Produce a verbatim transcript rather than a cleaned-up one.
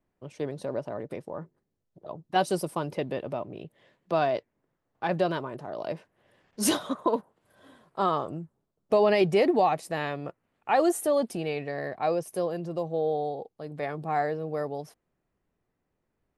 a streaming service I already pay for. So that's just a fun tidbit about me. But I've done that my entire life. So, um, but when I did watch them, I was still a teenager. I was still into the whole like vampires and werewolves